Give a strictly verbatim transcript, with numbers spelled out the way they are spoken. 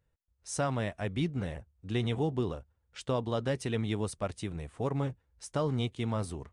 Самое обидное для него было, что обладателем его спортивной формы стал некий Мазур.